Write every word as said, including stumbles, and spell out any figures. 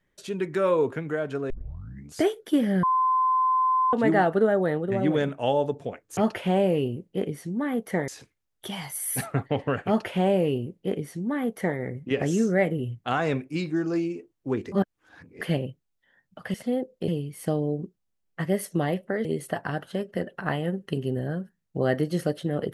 Question to go. Congratulations. Thank you. Oh my you, God, what do I win? What do I you win? You win all the points. Okay, it is my turn. Yes. All right. Okay, it is my turn. Yes. Are you ready? I am eagerly waiting. Okay. Okay, okay, so I guess my first is the object that I am thinking of. Well, I did just let you know it's